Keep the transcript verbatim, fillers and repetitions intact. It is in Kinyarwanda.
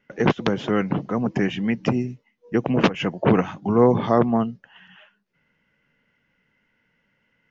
F C Barcelona bwamuteje imiti yo kumufasha gukura (growth hormone)